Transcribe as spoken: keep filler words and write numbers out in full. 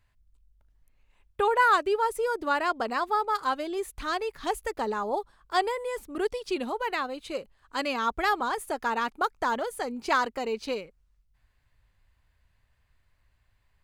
ટોડા આદિવાસીઓ દ્વારા બનાવવામાં આવેલી સ્થાનિક હસ્તકલાઓ અનન્ય સ્મૃતિચિહ્નો બનાવે છે અને આપણામાં સકારાત્મકતાનો સંચાર કરે છે.